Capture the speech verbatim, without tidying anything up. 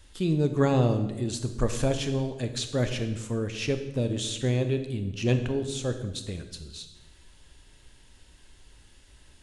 Keying aground is the professional expression for a ship that is stranded in gentle circumstances.